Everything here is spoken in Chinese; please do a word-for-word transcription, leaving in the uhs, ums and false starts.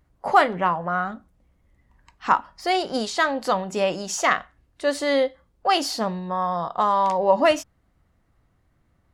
困扰吗？好，所以以上总结一下，就是为什么呃我会